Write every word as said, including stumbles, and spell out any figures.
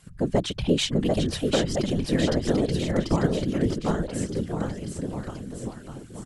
vegetation begins first and inserts ability to respond.